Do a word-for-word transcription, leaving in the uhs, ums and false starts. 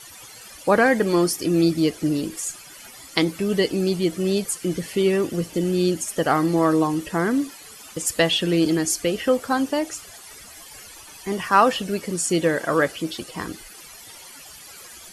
What are the most immediate needs? And do the immediate needs interfere with the needs that are more long-term, especially in a spatial context? And how should we consider a refugee camp?